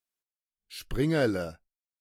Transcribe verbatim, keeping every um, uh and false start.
Springerle